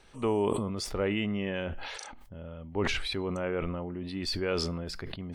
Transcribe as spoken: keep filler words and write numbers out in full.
Настроение больше всего, наверное, у людей связанное с какими-то